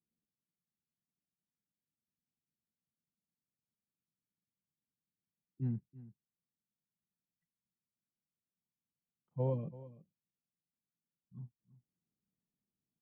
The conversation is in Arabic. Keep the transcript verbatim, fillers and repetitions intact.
إمم. هو